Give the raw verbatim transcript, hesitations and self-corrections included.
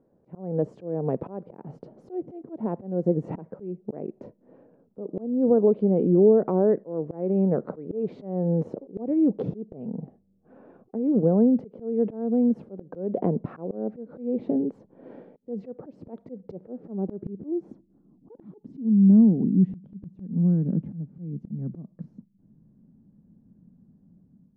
telling this story on my podcast. So I think what happened was exactly right. But when you were looking at your art or writing or creations, what are you keeping? Are you willing to kill your darlings for the good and power of your creations? Does your perspective differ from other people's? What helps you know you should keep a certain word or turn of phrase in your books?